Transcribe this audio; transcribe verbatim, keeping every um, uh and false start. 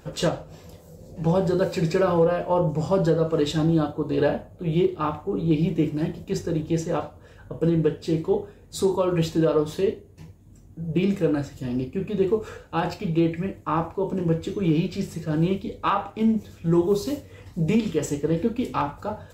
अच्छा, बहुत ज़्यादा चिड़चिड़ा हो रहा है और बहुत ज़्यादा परेशानी आपको दे रहा है, तो ये आपको यही देखना है कि किस तरीके से आप अपने बच्चे को सो कॉल्ड रिश्तेदारों से डील करना सिखाएंगे। क्योंकि देखो आज की डेट में आपको अपने बच्चे को यही चीज़ सिखानी है कि आप इन लोगों से डील कैसे करें, क्योंकि आपका